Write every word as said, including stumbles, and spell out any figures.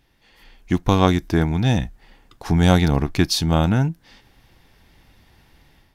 육박하기 때문에 구매하기는 어렵겠지만은